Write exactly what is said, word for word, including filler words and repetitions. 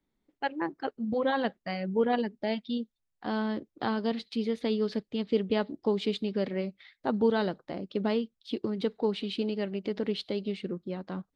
पर ना क- बुरा लगता है, बुरा लगता है कि अ, अगर चीजें सही हो सकती हैं फिर भी आप कोशिश नहीं कर रहे, तब बुरा लगता है कि भाई क्यों- जब कोशिश ही नहीं करनी थी तो रिश्ता ही क्यों शुरू किया था।